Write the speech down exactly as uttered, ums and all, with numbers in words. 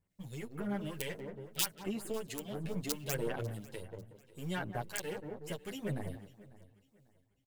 ᱦᱩᱭᱩᱜ ᱠᱟᱱᱟ ᱱᱚᱰᱮ ᱟᱨ ᱛᱤᱥ ᱦᱚᱸ ᱡᱚᱢᱟᱜ ᱜᱮᱢ ᱡᱚᱢ ᱫᱟᱲᱮᱭᱟᱜᱼᱟ ᱢᱮᱱᱛᱮ ᱤᱧᱟᱹᱜ ᱫᱟᱠᱟ ᱨᱮ ᱪᱟᱯᱲᱤ ᱢᱮᱱᱟᱭᱟ।